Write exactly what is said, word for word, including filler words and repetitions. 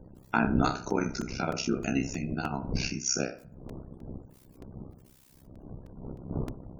I'm not going to charge you anything now, she said.